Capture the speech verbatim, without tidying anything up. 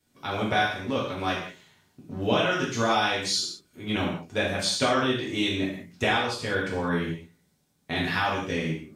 I went back and looked. I'm like, what are the drives, you know, that have started in Dallas territory, and how did they